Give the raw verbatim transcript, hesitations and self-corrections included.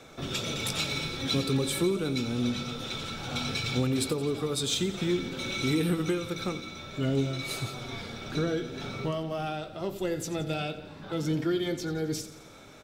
Not too much food, and, and when you stumble across a sheep, you, you get every bit of the cunt. Yeah, yeah. Great. Well, uh, hopefully in some of that, those ingredients are maybe